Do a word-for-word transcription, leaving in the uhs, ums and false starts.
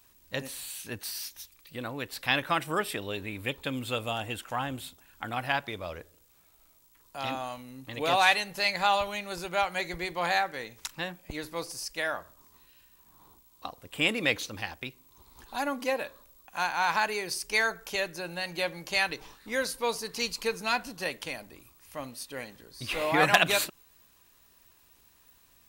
It's, it's you know, it's kind of controversial. The victims of uh, his crimes are not happy about it. And, um, and it well, gets, I didn't think Halloween was about making people happy. Eh? You're supposed to scare them. Well, the candy makes them happy. I don't get it. Uh, uh, how do you scare kids and then give them candy? You're supposed to teach kids not to take candy from strangers. So I don't get